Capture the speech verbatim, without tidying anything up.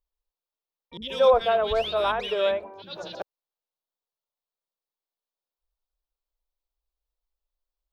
You know, you know what kind of whistle I'm doing. doing.